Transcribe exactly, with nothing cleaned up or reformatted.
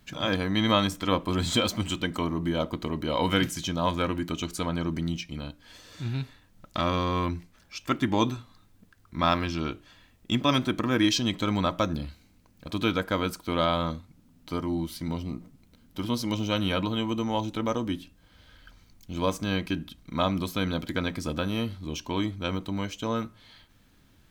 Aj, hej, minimálne si treba pozrieť, aspoň čo ten kód robí a ako to robí a overiť si, či naozaj robí to, čo chcem a nerobí nič iné. Mm-hmm. Uh, štvrtý bod máme, že implementuje prvé riešenie, ktoré mu napadne. A toto je taká vec, ktorá, ktorú, si možno, ktorú som si možno že ani ja dlho neuvedomoval, že treba robiť. Že vlastne, keď mám, dostanem napríklad nejaké zadanie zo školy, dajme tomu ešte len,